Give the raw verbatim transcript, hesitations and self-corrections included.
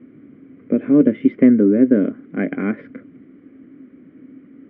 "But how does she stand the weather?" I asked.